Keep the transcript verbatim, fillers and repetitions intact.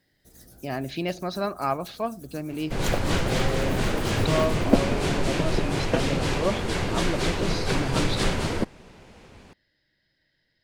يعني في ناس مثلا اعرفها بتعمل ايه، فطار او مثلا مستعجله تروح عامله قصص مع